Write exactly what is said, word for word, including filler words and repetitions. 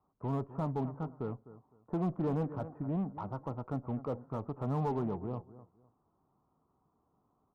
도너츠 한 봉지 샀어요. 퇴근길에는 가축인 바삭바삭한 돈가스 사서 저녁 먹으려고요.